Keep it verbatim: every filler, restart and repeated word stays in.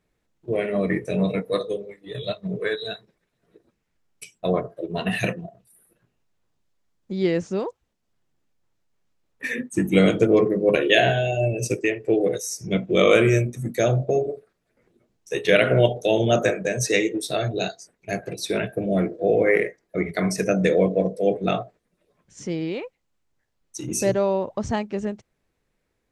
Bueno, ahorita no recuerdo muy bien la novela. Ah, bueno, el man es hermoso. ¿Y eso? Simplemente porque por allá, en ese tiempo, pues me pude haber identificado un poco. De hecho, era como toda una tendencia ahí, tú sabes, las, las expresiones como el O E, había camisetas de O E por todos lados. Sí, Sí, sí. pero, o sea, ¿en qué sentido?